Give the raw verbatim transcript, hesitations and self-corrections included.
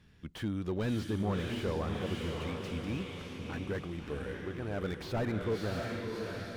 To the Wednesday morning show on W G T D. I'm Gregory Bird. We're going to have an exciting program.